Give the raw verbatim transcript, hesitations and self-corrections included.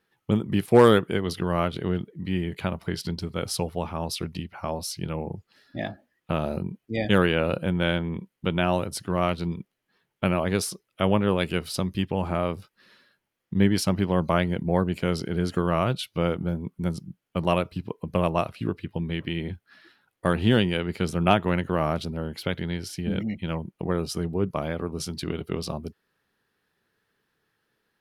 When before it was garage, it would be kind of placed into the soulful house or deep house, you know, yeah, uh, yeah. area, and then but now it's garage, and I don't know. I guess I wonder, like, if some people have, maybe some people are buying it more because it is garage, but then there's a lot of people, but a lot fewer people maybe are hearing it because they're not going to garage and they're expecting to see it, mm-hmm. you know, whereas they would buy it or listen to it if it was on the